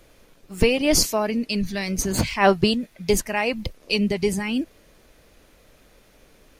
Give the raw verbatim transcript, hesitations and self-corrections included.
Various foreign influences have been described in the design.